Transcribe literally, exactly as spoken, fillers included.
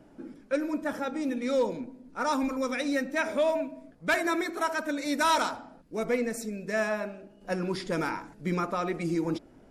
المنتخبين اليوم راهم الوضعية نتاعهم بين مطرقة الإدارة وبين سندان المجتمع بمطالبه